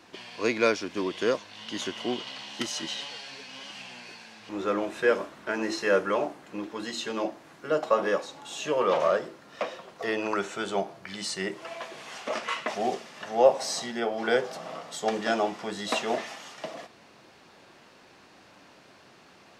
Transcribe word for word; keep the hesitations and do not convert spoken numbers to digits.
réglage de hauteur qui se trouve ici. Nous allons faire un essai à blanc. Nous positionnons la traverse sur le rail et nous le faisons glisser pour voir si les roulettes sont bien en position.